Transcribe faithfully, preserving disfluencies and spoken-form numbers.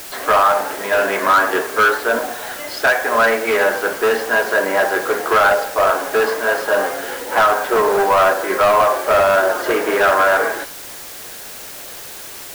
strong, community-minded person. Secondly, he has a business and he has a good grasp on business and how to uh, develop uh, C B L M.